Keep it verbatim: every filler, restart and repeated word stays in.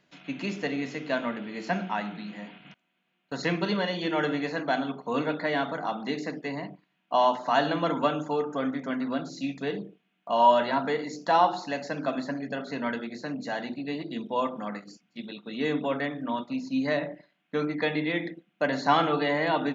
कि किस तरीके से क्या नोटिफिकेशन आई हुई है। तो सिंपली मैंने ये नोटिफिकेशन पैनल खोल रखा है। यहाँ पर आप देख सकते हैं file number one four twenty twenty one C twelve और यहाँ पे स्टाफ सिलेक्शन कमीशन की तरफ से नोटिफिकेशन जारी की गई है। इम्पोर्ट नोटिस, जी बिल्कुल ये इम्पोर्टेंट नोटिस ही है क्योंकि कैंडिडेट परेशान हो गए हैं। अभी